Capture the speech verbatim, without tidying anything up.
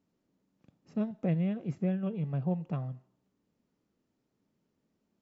Saag Paneer is well known in my hometown